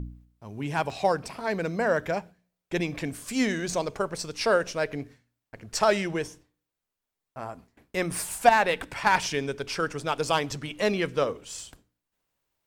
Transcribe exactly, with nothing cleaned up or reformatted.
Uh, we have a hard time in America getting confused on the purpose of the church, and I can I can tell you with uh, emphatic passion that the church was not designed to be any of those.